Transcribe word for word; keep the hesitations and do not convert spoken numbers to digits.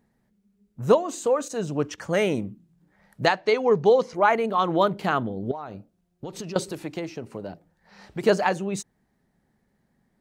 Those sources which claim that they were both riding on one camel, why? What's the justification for that? Because as we